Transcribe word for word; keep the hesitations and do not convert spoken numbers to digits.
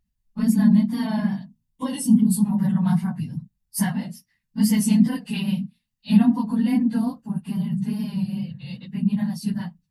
Pues la neta, puedes incluso moverlo más rápido, ¿sabes? O sea, siento que era un poco lento por quererte eh, venir a la ciudad.